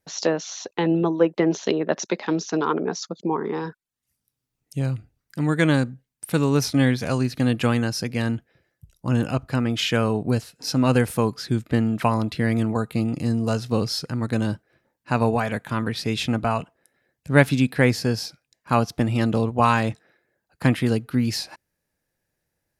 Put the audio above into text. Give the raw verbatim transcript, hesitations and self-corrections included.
justice and malignancy that's become synonymous with Moria. Yeah. And we're going to, for the listeners, Ellie's going to join us again on an upcoming show with some other folks who've been volunteering and working in Lesbos. And we're going to have a wider conversation about the refugee crisis, how it's been handled, why a country like Greece